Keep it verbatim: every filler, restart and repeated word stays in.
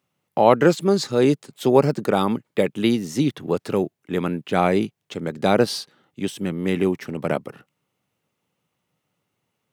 آرڈرَس منٛز ہٲیِتھ ژور ہتھ گرٛام ٹٮ۪ٹلی زیٖٹھ ؤتھرو لٮ۪من چاے چھ مٮ۪قدار یُس مےٚ مِلٮ۪و چھنہٕ برابر۔